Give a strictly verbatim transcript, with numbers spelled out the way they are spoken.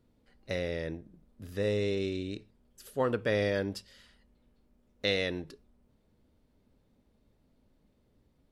and they formed a band, and